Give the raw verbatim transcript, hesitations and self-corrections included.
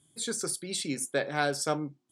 It's just a species that has some